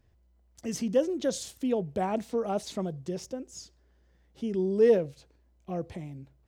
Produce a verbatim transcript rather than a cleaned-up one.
is he doesn't just feel bad for us from a distance. He lived our pain